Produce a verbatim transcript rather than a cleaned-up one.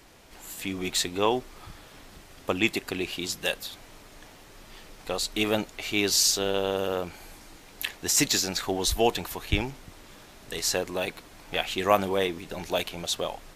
a few weeks ago, politically he's dead. Because even his uh, the citizens who was voting for him, they said like, yeah, he ran away, we don't like him as well.